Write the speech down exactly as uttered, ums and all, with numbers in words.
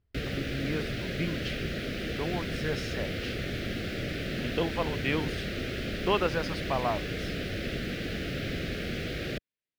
Êxodo vinte, do um ao dezessete. Então falou Deus todas essas palavras.